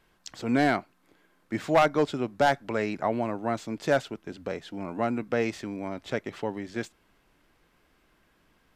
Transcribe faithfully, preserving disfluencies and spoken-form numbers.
So now, before I go to the back blade, I want to run some tests with this base. We want to run the base and we want to check it for resistance.